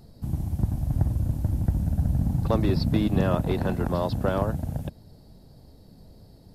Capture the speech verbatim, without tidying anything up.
Columbia speed now eight hundred miles per hour.